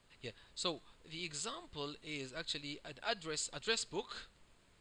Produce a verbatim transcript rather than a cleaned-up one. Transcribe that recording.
Yeah. So the example is actually an address address book.